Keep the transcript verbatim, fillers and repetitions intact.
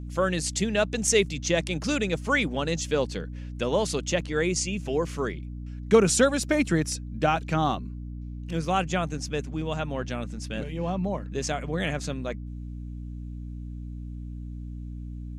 Furnace tune-up and safety check, including a free one-inch filter. They'll also check your A C for free. Go to service patriots dot com. There's a lot of Jonathan Smith. We will have more Jonathan Smith. You'll have more. This hour, we're going to have some, like,